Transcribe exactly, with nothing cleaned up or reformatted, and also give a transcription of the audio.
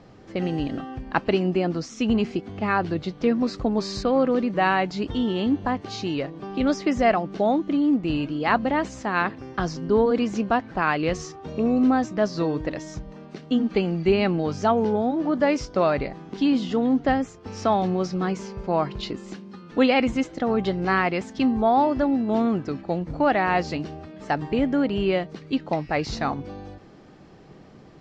feminino, aprendendo o significado de termos como sororidade e empatia, que nos fizeram compreender e abraçar as dores e batalhas umas das outras. Entendemos ao longo da história que juntas somos mais fortes. Mulheres extraordinárias que moldam o mundo com coragem, sabedoria e compaixão.